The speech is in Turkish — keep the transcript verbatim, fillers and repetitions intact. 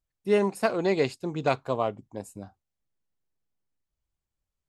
Diyelim ki sen öne geçtin, bir dakika var bitmesine.